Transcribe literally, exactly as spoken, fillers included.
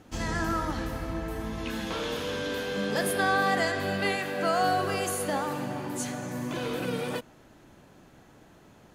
Now, let's not end before we start.